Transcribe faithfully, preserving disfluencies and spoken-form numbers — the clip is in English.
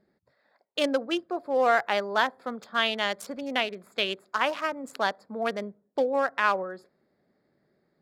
In the week before I left from China to the United States, I hadn't slept more than four hours